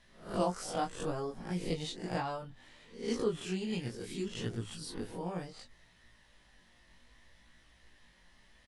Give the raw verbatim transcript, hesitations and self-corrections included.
Clock struck twelve. I finished the gown, little dreaming of the future that was before it.